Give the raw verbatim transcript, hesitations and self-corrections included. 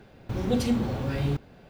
มึงไม่ใช่หมอไง